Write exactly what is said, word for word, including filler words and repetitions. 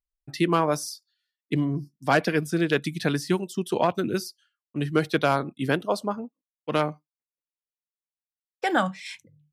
ein Thema, was im weiteren Sinne der Digitalisierung zuzuordnen ist und ich möchte da ein Event draus machen, oder? Genau.